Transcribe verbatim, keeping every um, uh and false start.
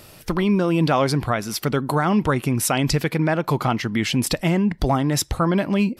three million dollars in prizes for their groundbreaking scientific and medical contributions to end blindness permanently